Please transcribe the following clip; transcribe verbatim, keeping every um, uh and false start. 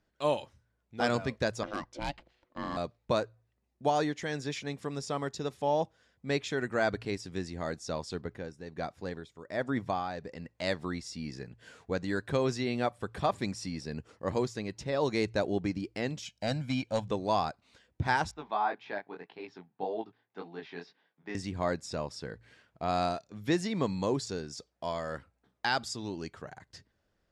Oh, no I don't doubt. think that's a hot take. Uh, but while you're transitioning from the summer to the fall, make sure to grab a case of Vizzy Hard Seltzer because they've got flavors for every vibe and every season. Whether you're cozying up for cuffing season or hosting a tailgate that will be the en- envy of the lot, pass the vibe check with a case of bold, delicious Vizzy Hard Seltzer. Uh, Vizzy Mimosas are absolutely cracked.